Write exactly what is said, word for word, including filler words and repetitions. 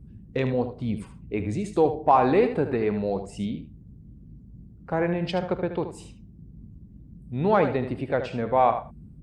emotiv. Există o paletă de emoții care ne încearcă pe toți. Nu a identificat cineva